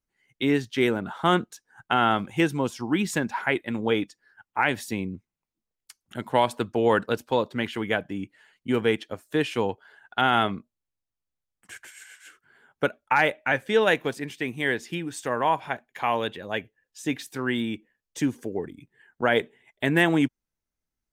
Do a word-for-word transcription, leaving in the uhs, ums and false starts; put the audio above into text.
is Jalen Hunt. Um, his most recent height and weight I've seen across the board. Let's pull up to make sure we got the U of H official. Um, but I, I feel like what's interesting here is he would start off high, college at like six three, two forty, right? And then when you